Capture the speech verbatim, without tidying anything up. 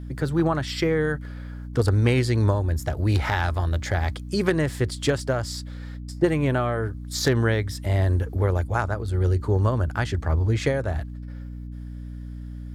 because we want to share those amazing moments that we have on the track, even if it's just us sitting in our sim rigs and we're like, wow, that was a really cool moment. I should probably share that.